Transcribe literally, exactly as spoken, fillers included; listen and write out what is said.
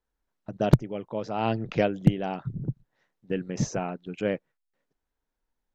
a darti qualcosa anche al di là del messaggio, cioè